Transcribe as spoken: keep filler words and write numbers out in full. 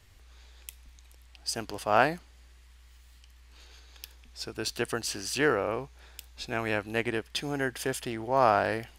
Simplify. So this difference is zero. So now we have negative two hundred fifty y